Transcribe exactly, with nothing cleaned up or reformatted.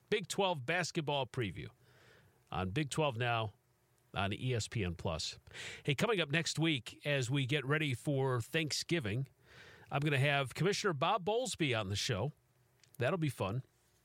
Big twelve basketball preview on Big twelve Now on E S P N plus. Hey, coming up next week as we get ready for Thanksgiving, I'm going to have Commissioner Bob Bowlesby on the show. That'll be fun.